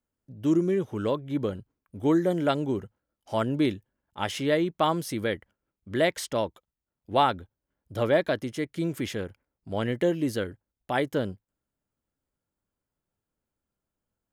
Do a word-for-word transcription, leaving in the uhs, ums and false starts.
दुर्मिळ hoolock gibbon, golden langur, hornbill, आशियाई palm civet, black stork, वाग, धव्या कातीचें किंगफिशर, मॉनिटर लिझर्ड, पायथन,